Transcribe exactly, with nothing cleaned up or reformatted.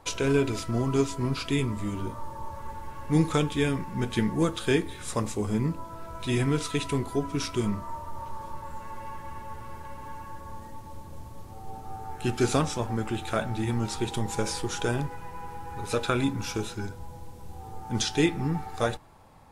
Stelle des Mondes nun stehen würde. Nun könnt ihr mit dem Uhrtrick von vorhin die Himmelsrichtung grob bestimmen. Gibt es sonst noch Möglichkeiten, die Himmelsrichtung festzustellen? Satellitenschüssel. In Städten reicht